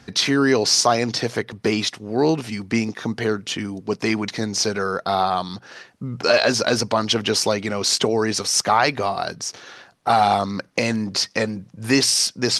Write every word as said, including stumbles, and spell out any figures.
material scientific-based worldview being compared to what they would consider um, as as a bunch of just like, you know, stories of sky gods. Um, and and this this